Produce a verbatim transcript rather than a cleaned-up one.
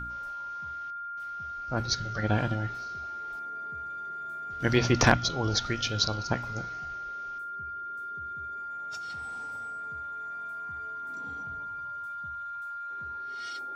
I'm just going to bring it out anyway. Maybe if he taps all his creatures, I'll attack with it.